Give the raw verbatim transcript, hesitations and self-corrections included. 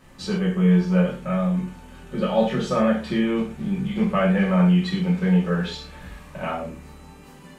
Specifically is that um, there's Ultrasonic two. You, you can find him on YouTube and Thingiverse. Um,